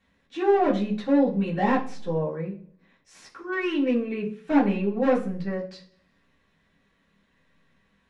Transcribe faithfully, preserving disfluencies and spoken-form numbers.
Georgie told me that story. Screamingly funny, wasn't it?